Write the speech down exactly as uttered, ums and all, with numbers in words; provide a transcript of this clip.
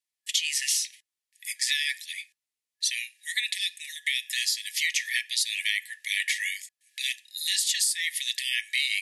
of Jesus. Exactly. So we're going to talk more about this in a future episode of Anchored by Truth, but let's just say for the time being